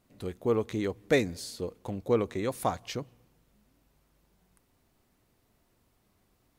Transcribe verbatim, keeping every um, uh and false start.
e quello che io penso con quello che io faccio,